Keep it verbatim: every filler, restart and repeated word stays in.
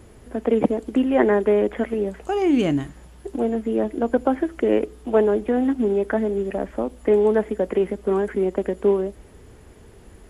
Patricia, Liliana de Chorrillos. Hola Liliana. Buenos días. Lo que pasa es que, bueno, yo en las muñecas de mi brazo tengo unas cicatrices por un accidente que tuve.